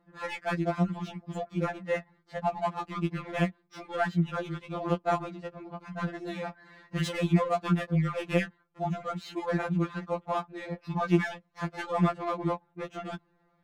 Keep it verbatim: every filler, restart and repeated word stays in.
아직까지가 한 오십 구속 기간인데 재판부가 바뀌었기 때문에 충분한 심리가 이루어지기 어렵다고 이제 재판부가 판단을 했네요. 대신에 이명박 전 대통령에게 보증금 십오억 납입을 할 것과 네, 주거지를 사퇴하고 하면 정하고요. 매출은